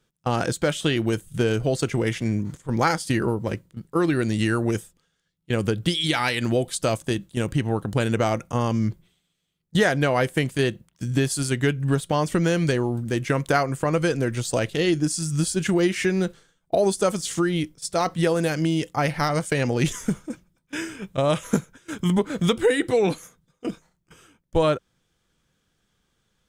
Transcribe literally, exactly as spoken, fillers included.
uh, especially with the whole situation from last year or like earlier in the year with, you know, the D E I and woke stuff that, you know, people were complaining about. Um, yeah, no, I think that this is a good response from them. They were, they jumped out in front of it and they're just like, hey, this is the situation. All the stuff is free. Stop yelling at me. I have a family. uh, the, the people. But